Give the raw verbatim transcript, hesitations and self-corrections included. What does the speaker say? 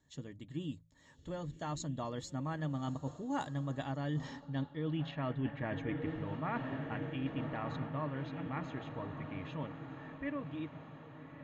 bachelor degree. twelve thousand dollars naman ang mga makukuha ng mag-aaral ng Early Childhood Graduate Diploma at eighteen thousand dollars ang master's qualification. Pero giit